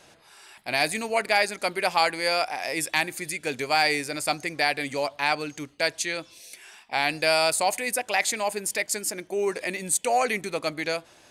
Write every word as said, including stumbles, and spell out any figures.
And as you know what guys, computer hardware is any physical device and something that you're able to touch. And uh, software is a collection of instructions and code and installed into the computer